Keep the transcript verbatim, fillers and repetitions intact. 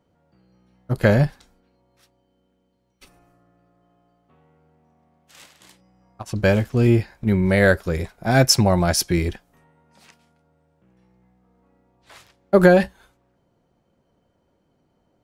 Okay. Alphabetically, numerically. That's more my speed. Okay.